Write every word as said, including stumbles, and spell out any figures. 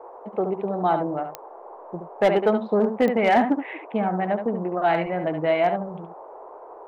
तो भी तुम्हें मारूंगा। तो पहले तो हम सोचते थे यार कि हमें ना कुछ बीमारी ना लग जाए यार, हम